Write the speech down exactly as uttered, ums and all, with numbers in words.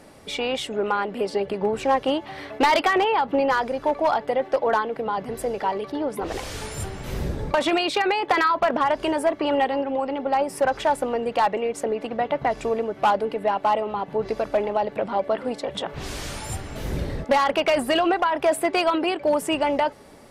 विशेष विमान भेजने की घोषणा की। अमेरिका ने अपने नागरिकों को अतिरिक्त उड़ानों के माध्यम से निकालने की योजना बनाई। पश्चिम एशिया में तनाव पर भारत की नजर। पीएम नरेंद्र मोदी ने बुलाई सुरक्षा संबंधी कैबिनेट समिति की बैठक। पेट्रोलियम उत्पादों के व्यापार एवं आपूर्ति पर पड़ने वाले प्रभाव पर हुई चर्चा। बिहार के कई जिलों में बाढ़ की स्थिति गंभीर। कोसी गंडक